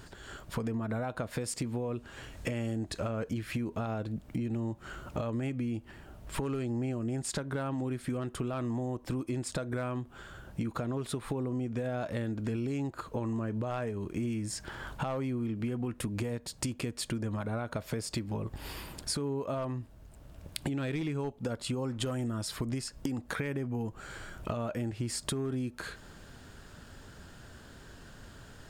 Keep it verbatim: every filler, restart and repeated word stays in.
for the Madaraka Festival. And uh, if you are, you know, uh, maybe following me on Instagram, or if you want to learn more through Instagram, you can also follow me there, and the link on my bio is how you will be able to get tickets to the Madaraka Festival. So um you know, I really hope that you all join us for this incredible uh, and historic